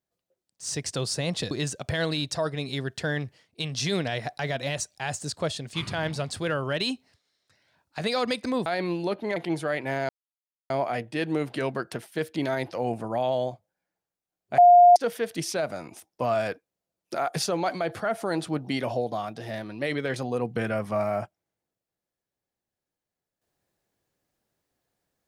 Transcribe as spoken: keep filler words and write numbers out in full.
Sixto Sanchez is apparently targeting a return in June. I I got asked asked this question a few times on Twitter already. I think I would make the move. I'm looking at rankings right now. I did move Gilbert to fifty-ninth overall. I to fifty-seventh, but uh, so my, my preference would be to hold on to him, and maybe there's a little bit of uh